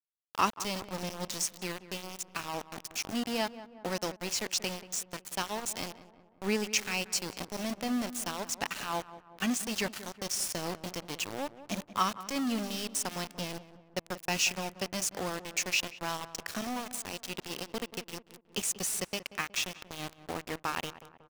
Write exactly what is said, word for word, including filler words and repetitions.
Often women will just hear things out on social media, or they'll research things themselves and really try to implement them themselves, but how honestly your health is so individual, and often you need someone in the professional fitness or nutrition realm to come alongside you to be able to give you a specific action plan for your body.